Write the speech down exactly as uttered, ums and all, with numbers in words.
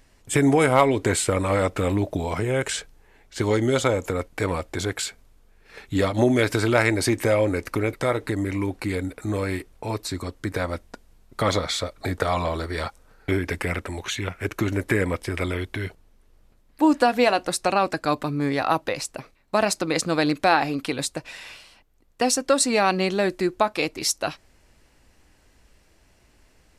Sen voi halutessaan ajatella lukuohjeeksi. Se voi myös ajatella temaattiseksi. Ja mun mielestä se lähinnä sitä on, että kun ne tarkemmin lukien noi otsikot pitävät kasassa niitä alla olevia lyhyitä kertomuksia. Että kyllä ne teemat sieltä löytyy. Puhutaan vielä tuosta Rautakaupan myyjä Apesta, Varastomies-novellin päähenkilöstä. Tässä tosiaan niin löytyy paketista